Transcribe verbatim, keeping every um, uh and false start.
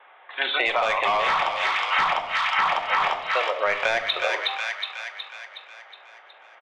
See if I can make it. Send it right back to them.